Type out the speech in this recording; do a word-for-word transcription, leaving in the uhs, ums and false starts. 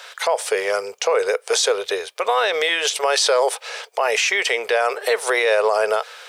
coffee and toilet facilities, but I amused myself by shooting down every airliner